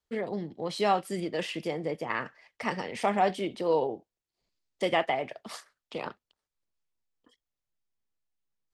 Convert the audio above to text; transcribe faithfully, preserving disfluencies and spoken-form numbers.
就是嗯，我需要自己的时间在家看看刷刷剧，就在家待着，这样。